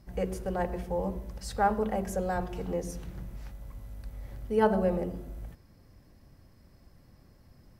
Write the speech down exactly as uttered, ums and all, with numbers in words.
it the night before, scrambled eggs and lamb kidneys. The other women.